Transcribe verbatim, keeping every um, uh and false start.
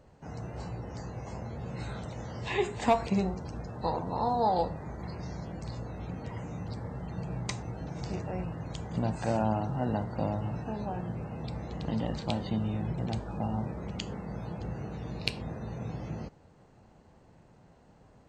I fucking don't know. Laka, halaka. And that's why it's in you, Laka.